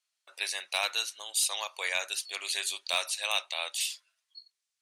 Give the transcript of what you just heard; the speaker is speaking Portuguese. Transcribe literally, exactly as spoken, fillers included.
apresentadas não são apoiadas pelos resultados relatados.